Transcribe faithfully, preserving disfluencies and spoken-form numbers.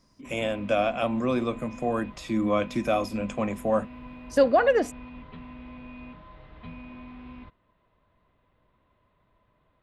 and uh, I'm really looking forward to uh, two thousand twenty-four. So one of the